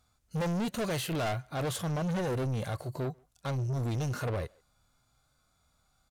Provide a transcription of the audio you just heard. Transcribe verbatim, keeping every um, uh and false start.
नोंनि थगायसुला आरो सनमान होनो रोङि आखुखौ आं मुगैनो ओंखारबाय।